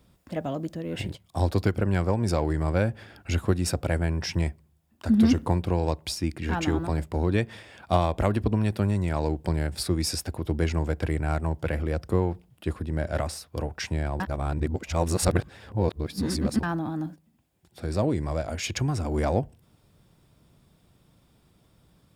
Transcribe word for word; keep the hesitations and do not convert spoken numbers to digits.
trebalo by to riešiť. Ale toto je pre mňa veľmi zaujímavé, že chodí sa prevenčne. Takto, mm-hmm. že kontrolovať psík, že ano, či je ano. úplne v pohode. A pravdepodobne to nie je, ale úplne v súvise s takouto bežnou veterinárnou prehliadkou, kde chodíme raz ročne, ale dávám čal za sebe. O, to chcel si vás. Áno, áno. To je zaujímavé. A ešte čo ma zaujalo?